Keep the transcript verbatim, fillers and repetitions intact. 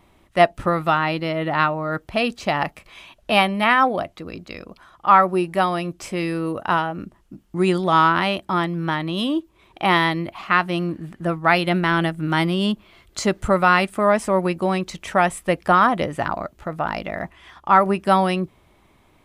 that provided our paycheck. And now what do we do? Are we going to um, rely on money and having the right amount of money to provide for us, or are we going to trust that God is our provider? Are we going